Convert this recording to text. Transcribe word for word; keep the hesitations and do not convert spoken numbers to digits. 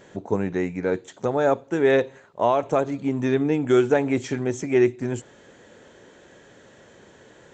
bu konuyla ilgili açıklama yaptı ve ağır tahrik indiriminin gözden geçirilmesi gerektiğini